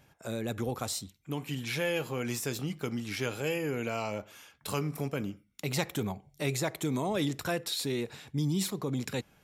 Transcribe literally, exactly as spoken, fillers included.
euh, la bureaucratie. Donc il gère les États-Unis comme il gérerait la Trump Company. Exactement, exactement. Et il traite ses ministres comme il traite